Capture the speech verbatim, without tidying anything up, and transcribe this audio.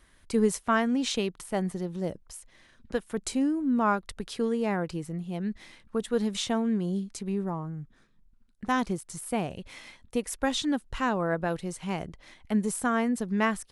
to his finely shaped, sensitive lips, but for two marked peculiarities in him which would have shown me to be wrong. That is to say, the expression of power about his head, and the signs of masculine